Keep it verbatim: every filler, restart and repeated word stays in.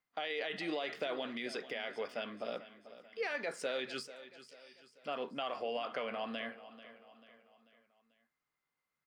I, I do like that one music gag with him, but yeah, I guess so. Just not a, not a whole lot going on there.